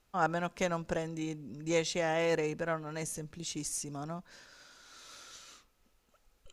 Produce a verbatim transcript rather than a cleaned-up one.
No, a meno che non prendi dieci aerei, però non è semplicissimo, no?